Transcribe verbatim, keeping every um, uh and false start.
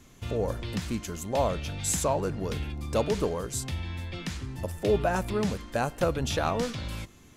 four and features large, solid wood double doors, a full bathroom with bathtub and shower,